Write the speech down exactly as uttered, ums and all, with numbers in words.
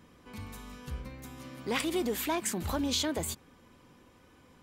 L'arrivée de Flag, son premier chien d'assistance.